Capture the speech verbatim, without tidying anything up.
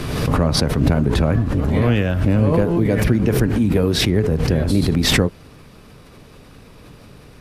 across that from time to time. Oh yeah, yeah. We got we got three different egos here that uh, yes. need to be stroked.